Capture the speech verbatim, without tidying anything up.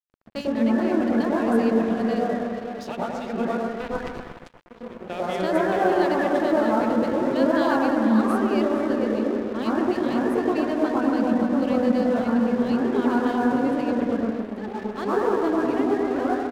நடைமுறைப்படுத்த வகை செய்யப்பட்டுள்ளது. ஸ்ட்ராஸ்பர்கில் நடைபெற்ற வாக்கெடுப்பில் உலக அளவில் மாசு ஏற்படுத்துவதில் ஐம்பத்தி ஐந்து சதவீத பங்கு வகிக்கும் குறைந்தது ஐம்பத்தி ஐந்து நாடுகளால் உறுதி செய்யப்பட்டுள்ளது. அந்த இரண்டு